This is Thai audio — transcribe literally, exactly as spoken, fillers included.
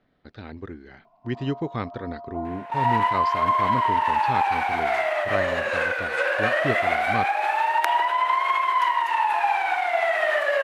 ทหารเรือวิทยุเพื่อความตระหนักรู้ข้อมูลข่าวสารความมั่นคงของชาติทางทะเลรายงานข่าวอากาศและเพื่อตลาดมัด